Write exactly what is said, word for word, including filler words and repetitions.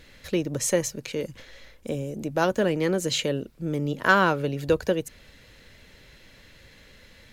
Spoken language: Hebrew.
איך להתבסס, וכשדיברת על העניין הזה של מניעה ולבדוק את הרצ...